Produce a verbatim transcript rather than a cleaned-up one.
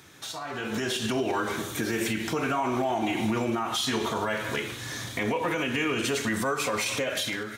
Side of this door, because if you put it on wrong, it will not seal correctly. And what we're going to do is just reverse our steps here.